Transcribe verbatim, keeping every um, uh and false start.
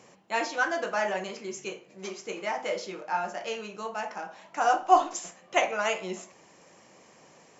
ya she wanted to buy Laneige lipstick lipstick then after that she I was like eh we go buy colour ColourPop's tagline is